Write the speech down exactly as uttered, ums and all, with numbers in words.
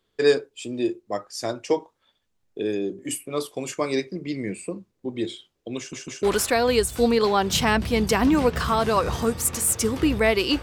kere şimdi bak sen çok e, üstü nasıl konuşman gerektiğini bilmiyorsun. Bu bir. Onu şu şu şu. Australia's Formula One champion Daniel Ricciardo hopes to still be ready